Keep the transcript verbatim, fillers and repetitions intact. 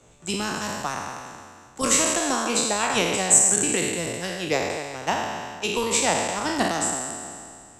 दिमागात पाठ. पुरुषोत्तम मंगेश लाड यांच्या स्मृतिप्रित्यर्थ ही व्याख्यानमाला एकोणीसशे अठ्ठावन्न पासून